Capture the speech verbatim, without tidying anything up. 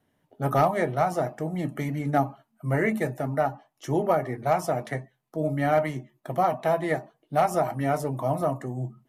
၎င်းရဲ့လစာတိုးမြင့်ပေးပြီးနောက်အမေရိကန်သမ္မတဂျိုးဘိုင်ဒန်လစာထက်ပိုများပြီးကမ္ဘာတတိယလစာအများဆုံးခေါင်းဆောင်တူ